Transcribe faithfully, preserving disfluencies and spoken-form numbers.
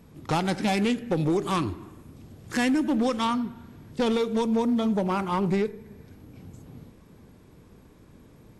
การในไงนี้ผมบูดอ่างไงนึกผมบูดอ่างจะเลิกม้วนม้วนหนึ่งประมาณอ่างทิศ